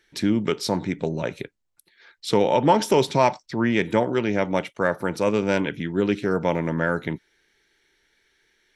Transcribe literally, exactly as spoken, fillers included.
too, but some people like it. So amongst those top three, I don't really have much preference other than if you really care about an American